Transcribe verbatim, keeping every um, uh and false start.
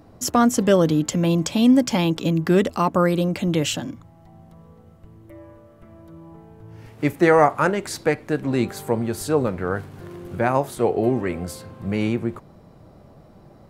responsibility to maintain the tank in good operating condition. If there are unexpected leaks from your cylinder, valves or O-rings may require